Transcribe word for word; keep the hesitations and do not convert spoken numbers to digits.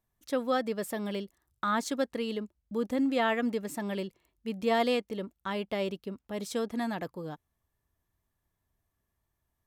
ചൊവ്വാ ദിവസങ്ങളിൽ ആശുപത്രിയിലും ബുധൻ വ്യാഴം ദിവസങ്ങളിൽ വിദ്യാലയത്തിലും ആയിട്ടായിരിക്കും പരിശോധന നടക്കുക